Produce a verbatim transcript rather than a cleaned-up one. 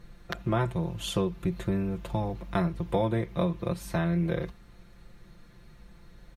Metal sewed between the top and the body of the cylinder.